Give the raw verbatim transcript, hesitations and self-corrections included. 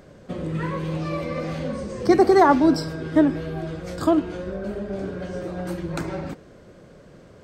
كده كده يا عبودي، هنا ادخل.